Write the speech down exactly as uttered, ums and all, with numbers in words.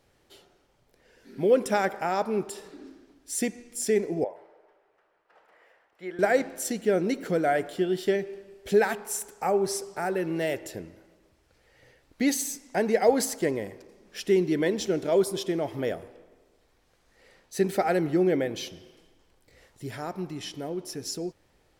Montagabend, siebzehn Uhr. Die Leipziger Nikolaikirche platzt aus allen Nähten. Bis an die Ausgänge stehen die Menschen und draußen stehen noch mehr. Sind vor allem junge Menschen. Die haben die Schnauze so